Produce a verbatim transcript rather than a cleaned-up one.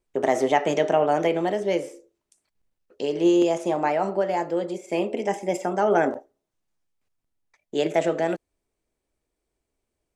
O Brasil já perdeu para a Holanda inúmeras vezes. Ele, assim, é o maior goleador de sempre da seleção da Holanda. E ele tá jogando